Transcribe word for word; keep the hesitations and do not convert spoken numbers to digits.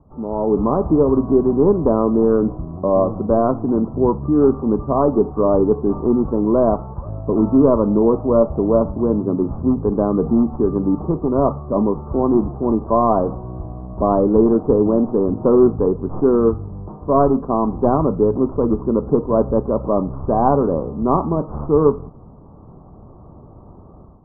Well, we might be able to get it in down there, uh, Sebastian, and Fort Pierce when the tide gets right, if there's anything left. But we do have a northwest to west wind going to be sweeping down the beach here, going to be picking up to almost twenty to twenty-five by later today, Wednesday and Thursday for sure. Friday calms down a bit. Looks like it's going to pick right back up on Saturday. Not much surf